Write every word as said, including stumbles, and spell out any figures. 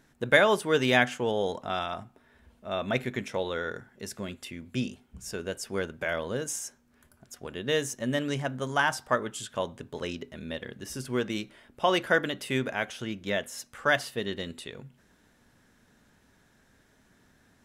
The barrel is where the actual uh, uh, microcontroller is going to be. So that's where the barrel is. That's what it is. And then we have the last part, which is called the blade emitter. This is where the polycarbonate tube actually gets press fitted into.